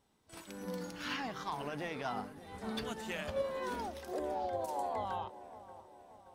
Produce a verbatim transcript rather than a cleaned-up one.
太好了，这个，我天！哇！